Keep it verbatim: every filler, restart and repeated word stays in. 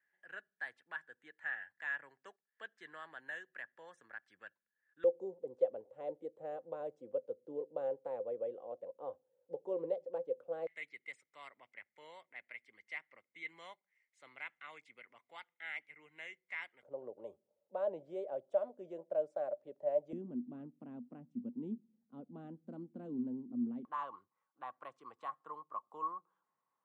រឹតតែច្បាស់ទៅទៀតថាការរងទុក្ខពិតជានាំមកនូវព្រះពរសម្រាប់ជីវិតលោកគូសបញ្ជាក់បន្ថែមទៀតថាបើជីវិតទទួលបានតែអ្វីៗល្អទាំងអស់បុគ្គលម្នាក់ច្បាស់ជាខ្លាយទៅជាទេសកលរបស់ព្រះពរដែលព្រះជាម្ចាស់ប្រទានមកសម្រាប់ឲ្យជីវិតរបស់គាត់អាចរស់នៅកើតនៅក្នុងលោកនេះបើនិយាយឲ្យចំគឺយើងត្រូវសារភាពថាយើងមិនបានប្រើប្រាស់ជីវិតនេះឲ្យបានត្រឹមត្រូវនឹងតម្លៃដើមដែលព្រះជាម្ចាស់ទ្រង់ប្រគល់